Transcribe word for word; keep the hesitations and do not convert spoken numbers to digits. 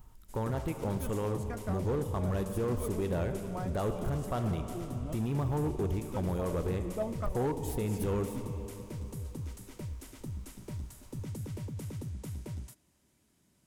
কৰ্ণাটিক অঞ্চলৰ মোগল সাম্ৰাজ্যৰ সুবেদাৰ দাউদ খান পান্নিক তিনি মাহৰো অধিক সময়ৰ বাবে ফৰ্ট ছেইণ্ট জৰ্জ